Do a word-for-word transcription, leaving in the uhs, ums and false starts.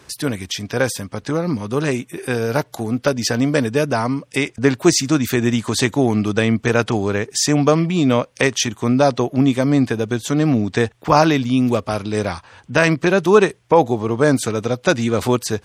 questione che ci interessa in particolar modo, lei eh, racconta di Salimbene de Adam e del quesito di Federico secondo da imperatore: se un bambino è circondato unicamente da persone mute, quale lingua parlerà? Da imperatore poco propenso alla trattativa, forse